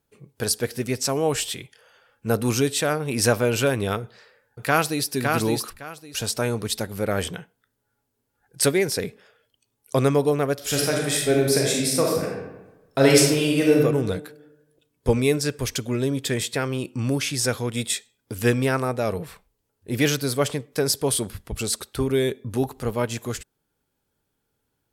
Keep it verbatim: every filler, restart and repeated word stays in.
perspektywie całości, nadużycia i zawężenia każdej z tych każdej dróg z, każdej z... przestają być tak wyraźne. Co więcej, one mogą nawet przestać być w pewnym sensie istotne. Ale istnieje jeden warunek. Pomiędzy poszczególnymi częściami musi zachodzić wymiana darów. I wierzę, że to jest właśnie ten sposób, poprzez który Bóg prowadzi Kościół.